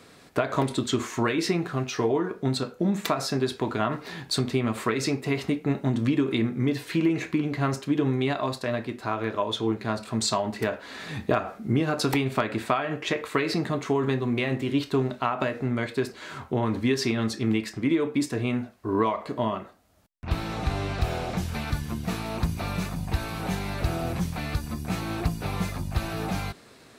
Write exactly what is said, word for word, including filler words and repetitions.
Da kommst du zu Phrasing Control, unser umfassendes Programm zum Thema Phrasing-Techniken und wie du eben mit Feeling spielen kannst, wie du mehr aus deiner Gitarre rausholen kannst vom Sound her. Ja, mir hat es auf jeden Fall gefallen. Check Phrasing Control, wenn du mehr in die Richtung arbeiten möchtest, und wir sehen uns im nächsten Video. Bis dahin, rock on!